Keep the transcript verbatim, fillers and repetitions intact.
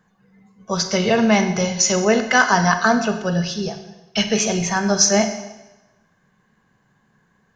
Posteriormente se vuelca a la antropología, especializándose